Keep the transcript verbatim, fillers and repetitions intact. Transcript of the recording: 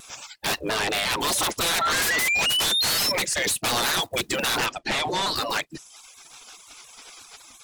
at nine a m Also, make sure you spell it out. We do not have a paywall, unlike